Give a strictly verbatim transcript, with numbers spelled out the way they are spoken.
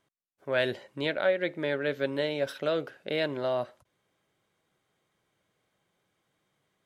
Well, níor éirigh mé roimh inné a chlog aon lá.